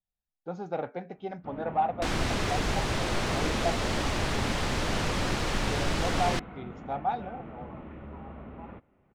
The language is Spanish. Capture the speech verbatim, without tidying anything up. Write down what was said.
Entonces, de repente quieren poner bardas en las canchas o ir tantos minutos, pero no saben que está mal, ¿no? O